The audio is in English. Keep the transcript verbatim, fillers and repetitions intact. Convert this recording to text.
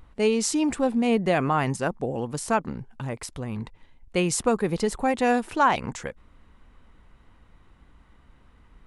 "They seem to have made their minds up all of a sudden," I explained. "They spoke of it as quite a flying trip."